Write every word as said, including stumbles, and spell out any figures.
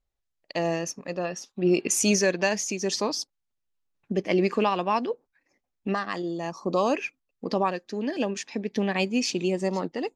آه اسمه ايه ده، اسمه السيزر ده، السيزر صوص. بتقلبيه كله على بعضه مع الخضار، وطبعا التونه، لو مش بتحبي التونه عادي شيليها زي ما قلت لك.